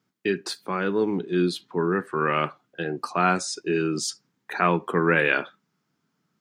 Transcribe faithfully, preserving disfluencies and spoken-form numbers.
Its phylum is Porifera and class is Calcarea.